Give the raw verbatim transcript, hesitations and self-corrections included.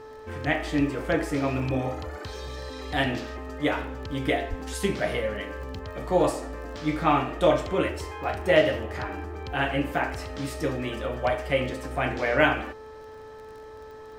connections, you're focusing on them more, and yeah, you get super hearing. Of course, you can't dodge bullets like Daredevil can. Uh, in fact, you still need a white cane just to find a way around.